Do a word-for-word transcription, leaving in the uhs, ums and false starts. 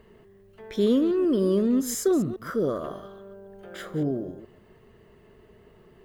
平明送客楚